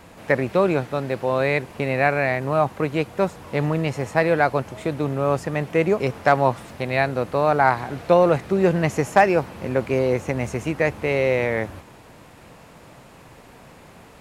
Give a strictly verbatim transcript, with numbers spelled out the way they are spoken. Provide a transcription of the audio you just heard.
territorios donde poder generar eh, nuevos proyectos. Es muy necesario la construcción de un nuevo cementerio. Estamos generando todas las, todos los estudios necesarios en lo que se necesita este